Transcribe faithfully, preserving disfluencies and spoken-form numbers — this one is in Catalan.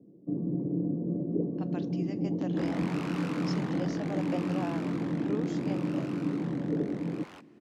A partir d'aquest darrer, s'interessa per aprendre àrab, rus i anglès.